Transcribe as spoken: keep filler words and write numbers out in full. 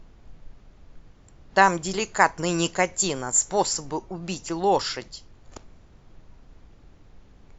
Там деликатный никотина, способы убить лошадь.